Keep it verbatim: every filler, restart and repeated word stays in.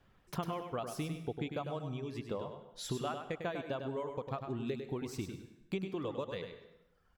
স্থানৰ প্ৰাচীন পকী কামত নিয়োজিত চোলাত টেকা ইটাবোৰৰ কথা উল্লেখ কৰিছিল, কিন্তু লগতে